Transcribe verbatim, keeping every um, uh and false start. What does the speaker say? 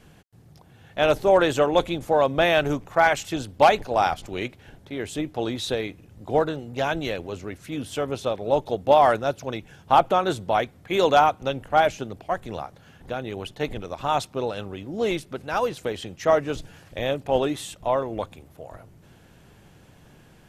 And authorities are looking for a man who crashed his bike last week. T R C police say Gordon Gagne was refused service at a local bar, and that's when he hopped on his bike, peeled out, and then crashed in the parking lot. Gagne was taken to the hospital and released, but now he's facing charges, and police are looking for him.